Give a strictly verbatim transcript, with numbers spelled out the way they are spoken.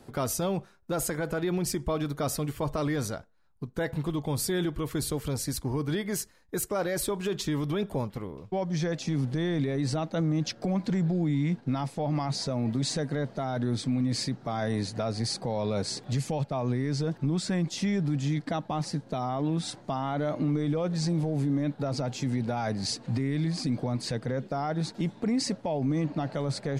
Educação da Secretaria Municipal de Educação de Fortaleza. O técnico do Conselho, o professor Francisco Rodrigues, esclarece o objetivo do encontro. O objetivo dele é exatamente contribuir na formação dos secretários municipais das escolas de Fortaleza, no sentido de capacitá-los para um melhor desenvolvimento das atividades deles enquanto secretários e principalmente naquelas questões